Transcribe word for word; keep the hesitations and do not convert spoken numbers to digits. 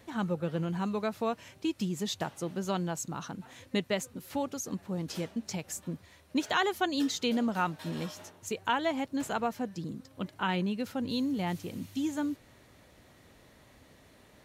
Hamburgerinnen und Hamburger vor, die diese Stadt so besonders machen. Mit besten Fotos und pointierten Texten. Nicht alle von ihnen stehen im Rampenlicht. Sie alle hätten es aber verdient. Und einige von ihnen lernt ihr in diesem